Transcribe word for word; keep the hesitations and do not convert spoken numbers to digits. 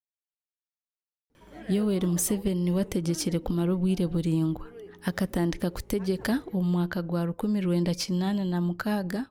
Yoweri Museveni niwe ategekire kumara obwire buringwa akatandika kutegyeka omu mwaka gwa rukumi rwenda kinaana na mukaaga